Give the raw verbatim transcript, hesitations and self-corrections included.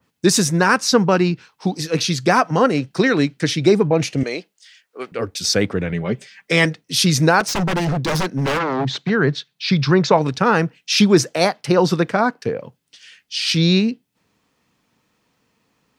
This is not somebody who, like, she's got money, clearly, because she gave a bunch to me, or to Sacred anyway. And she's not somebody who doesn't know spirits. She drinks all the time. She was at Tales of the Cocktail. She